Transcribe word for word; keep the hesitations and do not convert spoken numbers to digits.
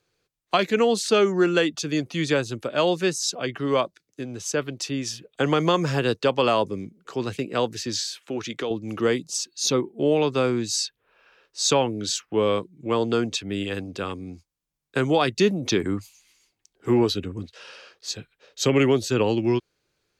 I can also relate to the enthusiasm for Elvis. I grew up in the seventies, and my mum had a double album called, I think, Elvis's forty Golden Greats. So all of those songs were well known to me. And um, and what I didn't do, who was it who once said, somebody once said, all the world